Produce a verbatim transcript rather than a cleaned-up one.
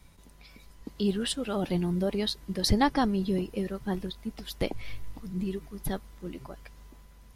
Iruzur horren ondorioz, dozenaka milioi euro galdu dituzte diru-kutxa publikoek.